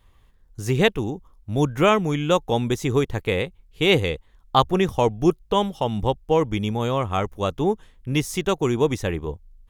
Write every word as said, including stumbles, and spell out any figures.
যিহেতু মুদ্ৰাৰ মূল্য কম-বেছি হৈ থাকে, সেয়েহে আপুনি সৰ্বোত্তম সম্ভৱপৰ বিনিময়ৰ হাৰ পোৱাটো নিশ্চিত কৰিব বিচাৰিব।